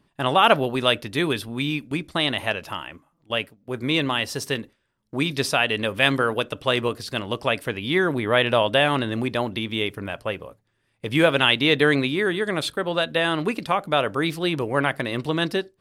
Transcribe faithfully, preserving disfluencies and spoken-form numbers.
And a lot of what we like to do is we we plan ahead of time. Like with me and my assistant, we decide in November what the playbook is going to look like for the year. We write it all down, and then we don't deviate from that playbook. If you have an idea during the year, you're going to scribble that down. We can talk about it briefly, but we're not going to implement it.